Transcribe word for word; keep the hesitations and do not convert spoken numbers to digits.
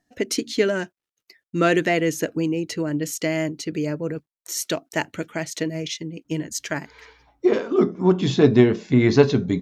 particular motivators that we need to understand to be able to stop that procrastination in its track? Yeah, look, what you said there, fears, that's a big